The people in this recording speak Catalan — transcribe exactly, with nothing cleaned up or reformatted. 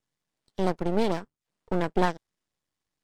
La primera, una plaga.